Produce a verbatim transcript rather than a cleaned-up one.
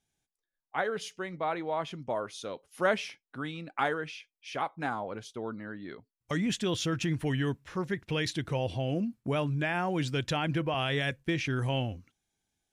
Irish Spring Body Wash and Bar Soap. Fresh, green, Irish. Shop now at a store near you. Are you still searching for your perfect place to call home? Well, now is the time to buy at Fisher Homes.